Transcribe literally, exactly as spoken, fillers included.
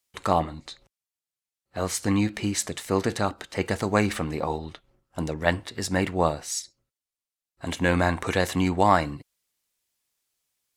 garment. Else the new piece that filled it up taketh away from the old, and the rent is made worse. And no man putteth new wine